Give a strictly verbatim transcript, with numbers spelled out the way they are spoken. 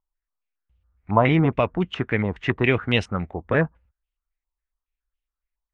Моими попутчиками в четырехместном купе